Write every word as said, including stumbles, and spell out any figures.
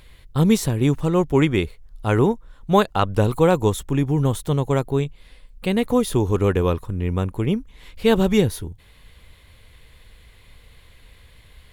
আমি চাৰিওফালৰ পৰিৱেশ আৰু মই আপডাল কৰা গছপুলিবোৰ নষ্ট নকৰাকৈ কেনেকৈ চৌহদৰ দেৱালখন নিৰ্মাণ কৰিম সেয়া ভাবি আছোঁ।